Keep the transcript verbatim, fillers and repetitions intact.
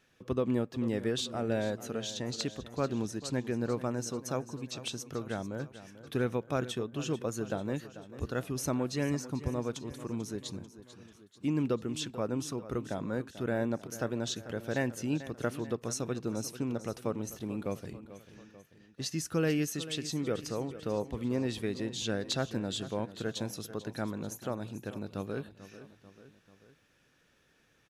Podobnie o tym nie wiesz, ale coraz częściej podkłady muzyczne generowane są całkowicie przez programy, które w oparciu o dużą bazę danych potrafią samodzielnie skomponować utwór muzyczny. Innym dobrym przykładem są programy, które na podstawie naszych preferencji potrafią dopasować do nas film na platformie streamingowej. Jeśli z kolei jesteś przedsiębiorcą, to powinieneś wiedzieć, że czaty na żywo, które często spotykamy na stronach internetowych,